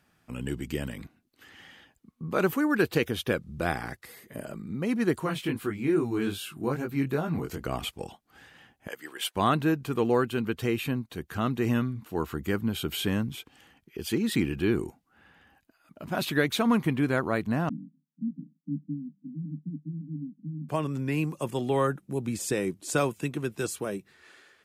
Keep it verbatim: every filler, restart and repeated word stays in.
on a new beginning. But if we were to take a step back, uh, maybe the question for you is, what have you done with the gospel? Have you responded to the Lord's invitation to come to Him for forgiveness of sins? It's easy to do. Pastor Greg, someone can do that right now. Upon the name of the Lord will be saved. So think of it this way.